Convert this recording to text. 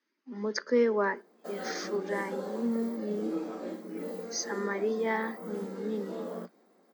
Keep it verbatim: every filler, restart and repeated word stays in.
umutwe wa Efurayimu ni Samariya nimunini